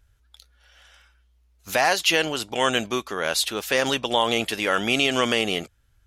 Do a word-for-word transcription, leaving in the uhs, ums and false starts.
Vazgen was born in Bucharest to a family belonging to the Armenian-Romanian